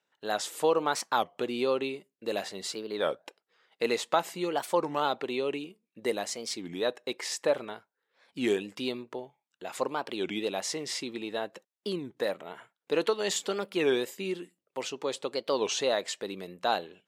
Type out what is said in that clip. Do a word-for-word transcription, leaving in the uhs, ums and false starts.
las formas a priori de la sensibilidad. El espacio, la forma a priori de la sensibilidad externa, y el tiempo, la forma a priori de la sensibilidad interna. Pero todo esto no quiere decir, por supuesto, que todo sea experimental.